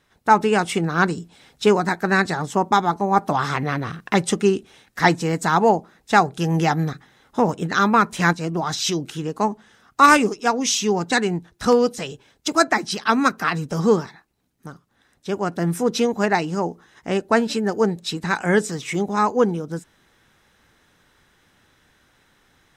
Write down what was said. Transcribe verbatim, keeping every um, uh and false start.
到底要去哪里？结果他跟他讲说，爸爸说我大汉啊啦，爱出去开一个查某才有经验啦。吼，因阿嬷听者偌受气咧，讲哎哟，夭寿哦，遮尔讨债，这款代志阿嬷家己就好啊。啊，结果等父亲回来以后，哎，关心的问其他儿子寻花问柳的。